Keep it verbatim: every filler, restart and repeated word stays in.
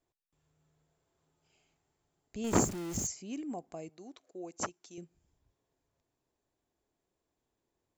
песни из фильма пойдут котики